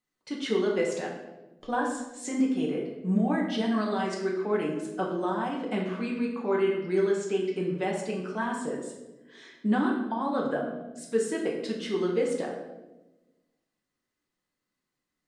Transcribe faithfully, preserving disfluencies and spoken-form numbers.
to Chula Vista, plus syndicated, more generalized recordings of live and pre-recorded real estate investing classes, not all of them specific to Chula Vista.